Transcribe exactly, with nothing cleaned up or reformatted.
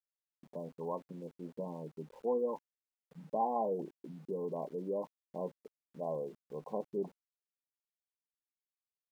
Thanks for watching. This is a tutorial by Joe.video as that was requested.